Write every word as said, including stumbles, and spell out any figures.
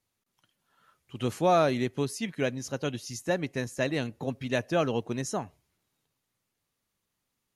Toutefois, il est possible que l'administrateur du système ait installé un compilateur le reconnaissant.